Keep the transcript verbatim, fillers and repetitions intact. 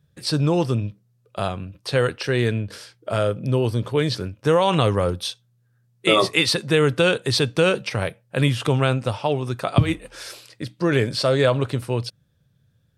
It's a northern um, territory and uh, northern Queensland. There are no roads. It's oh. it's they're a dirt it's a dirt track, and he's gone around the whole of the. I mean, it's brilliant. So yeah, I'm looking forward to.